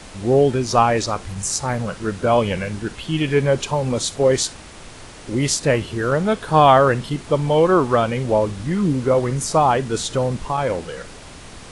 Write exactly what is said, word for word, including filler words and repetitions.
rolled his eyes up in silent rebellion, and repeated in a toneless voice, "We stay here in the car and keep the motor running while you go inside the stone pile there."